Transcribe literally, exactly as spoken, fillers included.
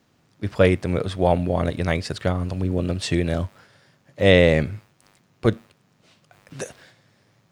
we played them. It was one one at United's ground, and we won them two nil. Um, but th-